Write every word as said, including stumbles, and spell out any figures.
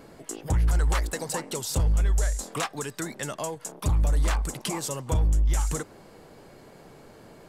Hundred racks, they gon' take your soul. Hundred racks. Glock with a three and a O. Glock by the yacht, put the kids on a boat. Put a